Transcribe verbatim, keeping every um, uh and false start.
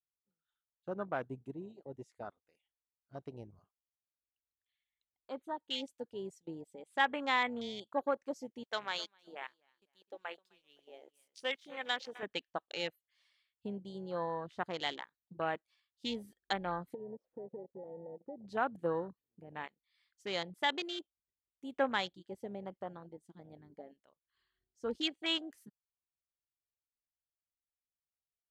So ano ba, degree o diskarte? Ano tingin mo? It's a case-to-case basis. Sabi nga ni, kukot ko si Tito Mikey, ah, si Tito Mikey Reyes. Search niyo lang siya sa TikTok if hindi niyo siya kilala. But he's, ano, famous for his line na, good job though. Ganon. So yun, sabi ni Tito Mikey, kasi may nagtanong din sa kanya ng ganito. So he thinks